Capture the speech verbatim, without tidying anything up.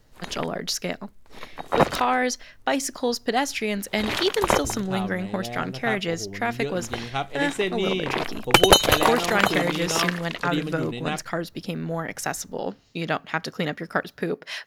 such a large scale. With cars, bicycles, pedestrians, and even still some lingering horse-drawn carriages, traffic was eh, a little bit tricky. Horse-drawn carriages soon went out of vogue once cars became more accessible. You don't have to clean up your car's poop,